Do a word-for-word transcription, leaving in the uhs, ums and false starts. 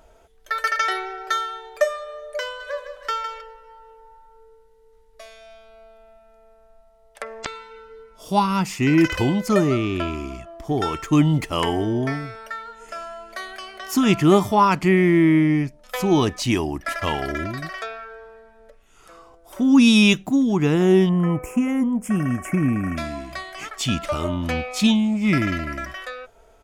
花时同醉破春愁，醉折花枝作酒愁。忽忆故人天际去，寄承今日